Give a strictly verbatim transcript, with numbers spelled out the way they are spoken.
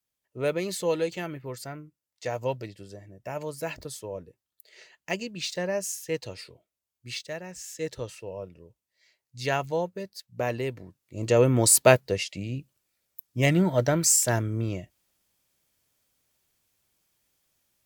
و به این سوالایی که من میپرسم جواب بدی تو ذهنت. دوازده تا سواله. اگه بیشتر از سه تاشو بیشتر از سه تا سوال رو جوابت بله بود، یعنی جواب مثبت داشتی، یعنی اون آدم سمیه.